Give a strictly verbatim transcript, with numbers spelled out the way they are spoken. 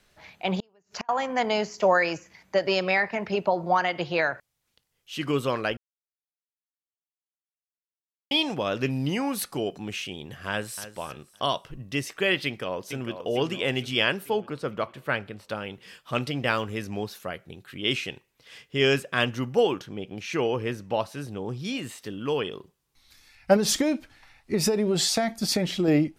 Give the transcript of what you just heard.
And he was telling the news stories that the American people wanted to hear. She goes on like, meanwhile, the News Corp machine has spun up, discrediting Carlson with all the energy and focus of Doctor Frankenstein hunting down his most frightening creation. Here's Andrew Bolt making sure his bosses know he's still loyal. And the scoop is that he was sacked essentially